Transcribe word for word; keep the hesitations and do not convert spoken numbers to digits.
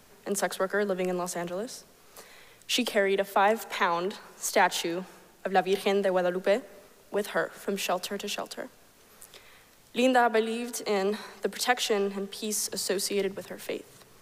and sex worker living in Los Angeles. She carried a five-pound statue of La Virgen de Guadalupe with her from shelter to shelter. Linda believed in the protection and peace associated with her faith.